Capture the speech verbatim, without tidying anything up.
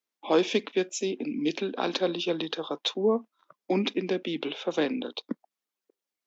Häufig wird sie in mittelalterlicher Literatur und in der Bibel verwendet.